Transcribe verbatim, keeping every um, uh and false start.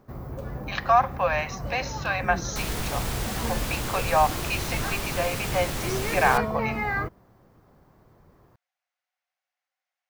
Il corpo è spesso e massiccio, con piccoli occhi seguiti da evidenti spiracoli.